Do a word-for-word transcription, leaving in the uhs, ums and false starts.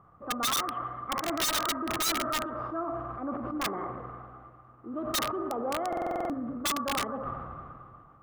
chômage, à travers la carte des points de protection à nos petits malades. Il est possible d'ailleurs, nous demandons avec